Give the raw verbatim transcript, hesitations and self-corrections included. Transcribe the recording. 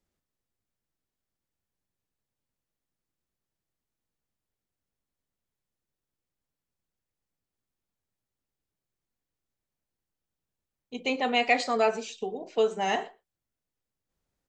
E tem também a questão das estufas, né?